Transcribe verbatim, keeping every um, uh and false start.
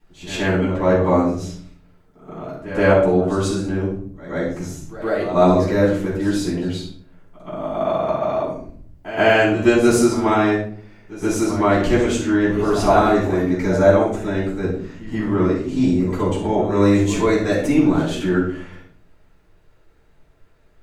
Shannon McBride buns, uh, Dapple versus New, right? Because right. a lot of those guys are fifth-year seniors. Uh, and then this is my this is my chemistry and personality thing, because I don't think that he really he and Coach Bolt really enjoyed that team last year.